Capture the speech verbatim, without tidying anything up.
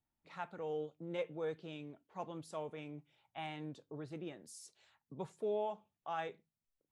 capital, networking, problem solving, and resilience. Before I